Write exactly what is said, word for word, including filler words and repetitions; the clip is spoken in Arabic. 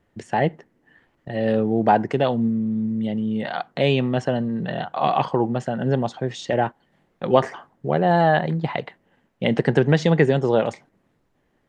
بالساعات. آه، وبعد كده اقوم يعني قايم مثلا، آه، اخرج مثلا، انزل مع صحابي في الشارع واطلع، ولا اي حاجه. يعني انت كنت بتمشي يومك ازاي وانت صغير اصلا؟